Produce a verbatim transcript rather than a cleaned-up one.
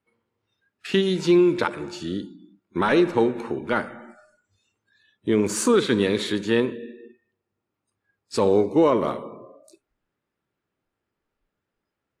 披荆斩棘，埋头苦干，用四十年时间走过了